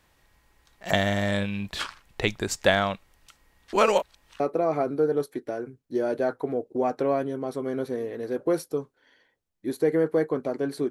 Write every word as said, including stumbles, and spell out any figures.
and take this down. Bueno, está trabajando en el hospital, lleva ya como cuatro años más o menos en, en ese puesto. ¿Y usted qué me puede contar del suyo?